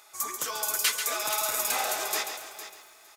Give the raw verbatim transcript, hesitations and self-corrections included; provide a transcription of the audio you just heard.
We join the God.